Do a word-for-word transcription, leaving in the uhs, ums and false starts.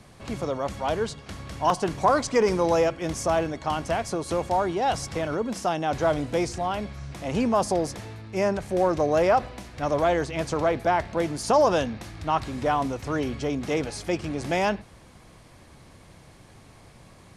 For the Rough Riders. Austin Parks getting the layup inside in the contact. So, so far, yes. Tanner Rubenstein now driving baseline, and he muscles in for the layup. Now the Riders answer right back. Braden Sullivan knocking down the three. Jaden Davis faking his man.